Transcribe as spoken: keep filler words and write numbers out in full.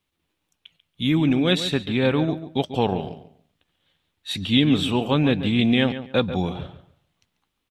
Yiwen wass ad d-yarew uqerru, seg yimeẓẓuɣen ad d-yini abbuh.